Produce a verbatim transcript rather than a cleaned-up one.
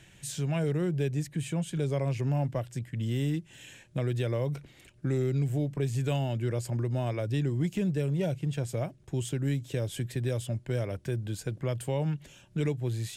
Je suis vraiment heureux des discussions sur les arrangements particuliers dans le dialogue. Le nouveau président du Rassemblement l'a dit le week-end dernier à Kinshasa, pour celui qui a succédé à son père à la tête de cette plateforme de l'opposition.